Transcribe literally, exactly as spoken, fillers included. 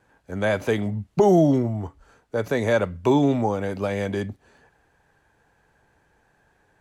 And that thing, boom, that thing had a boom when it landed.